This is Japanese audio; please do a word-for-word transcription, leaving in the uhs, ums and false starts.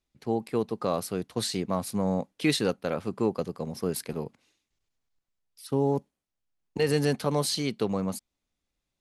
東京とかそういう都市、まあその九州だったら福岡とかもそうですけど、そう、ね、全然楽しいと思います。